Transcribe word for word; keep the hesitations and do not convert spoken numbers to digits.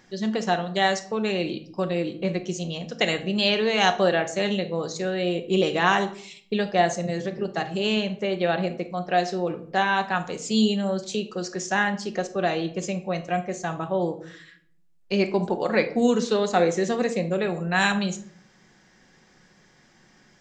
Ellos empezaron ya es con el, con el enriquecimiento, tener dinero y apoderarse del negocio de, ilegal, y lo que hacen es reclutar gente, llevar gente en contra de su voluntad, campesinos, chicos que están, chicas por ahí que se encuentran que están bajo, eh, con pocos recursos, a veces ofreciéndole una, mis,